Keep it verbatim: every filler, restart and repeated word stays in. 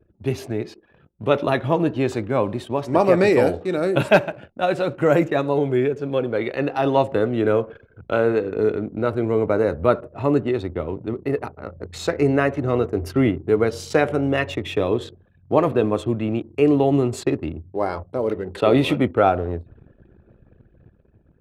business. But like one hundred years ago, this was the Mamma Mia, you know. No, it's so great. Yeah, Mamma Mia, it's a moneymaker. And I love them, you know. Uh, uh, nothing wrong about that. But one hundred years ago, in, uh, in nineteen oh three, there were seven magic shows. One of them was Houdini in London City. Wow, that would have been cool. So you should be proud of it.